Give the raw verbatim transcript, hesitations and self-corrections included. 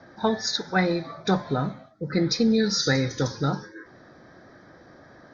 pulsed wave Doppler or continuous wave Doppler,